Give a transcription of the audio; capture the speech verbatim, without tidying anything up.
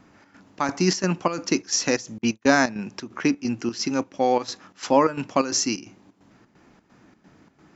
Partisan politics has begun to creep into Singapore's foreign policy.